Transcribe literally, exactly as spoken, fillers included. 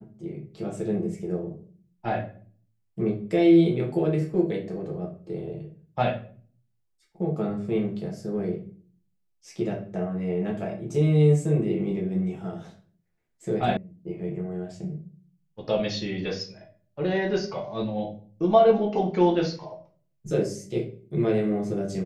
っていう気はするんですけど、はい。でも一回旅行で福岡行ったことがあって、はい。福岡の雰囲気はすごい好きだったので、なんかいち、にねん住んでみる分にはすごいためはい。っていうふうに思いましたね。お試しですね。あれですかあの、生まれも東京ですか？そうです。結生まれも育ち